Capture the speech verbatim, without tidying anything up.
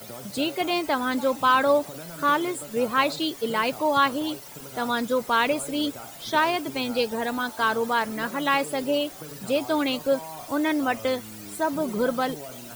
जेकॾहिं तव्हांजो पाड़ो ख़ालिस रिहाइशी इलाइक़ो आहे, तव्हांजो पाड़ेसरी शायदि पंहिंजे घर मां कारोबार न हलाए सघे, जेतोणीकि उन्हनि वटि सभु घुर्बल